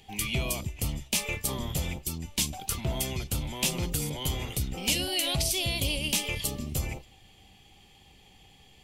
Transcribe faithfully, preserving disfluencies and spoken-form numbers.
New York. Uh, come on, come on, come on. New York City.